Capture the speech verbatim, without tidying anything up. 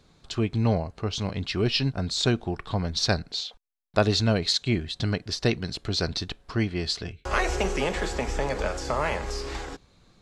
to ignore personal intuition and so-called common sense. That is no excuse to make the statements presented previously. I think the interesting thing about science